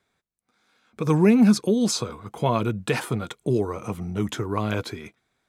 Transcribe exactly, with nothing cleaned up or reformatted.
But the ring has also acquired a definite aura of notoriety.